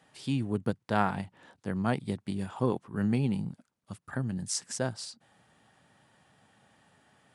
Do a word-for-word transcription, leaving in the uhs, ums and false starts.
If he would but die, there might yet be a hope remaining of permanent success.